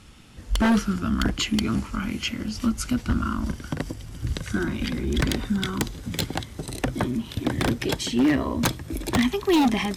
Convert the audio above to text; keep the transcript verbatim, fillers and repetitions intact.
Both of them are too young for high chairs. Let's get them out. Alright, here, you get him out. And here, look at you. I think we need the head